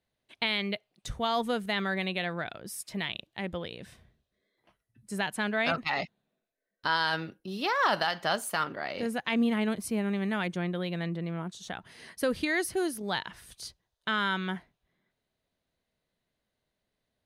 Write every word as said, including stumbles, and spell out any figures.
and twelve of them are going to get a rose tonight, I believe. Does that sound right? Okay. Um, yeah, that does sound right. Does, I mean, I don't see, I don't even know. I joined a league and then didn't even watch the show. So here's who's left. Um,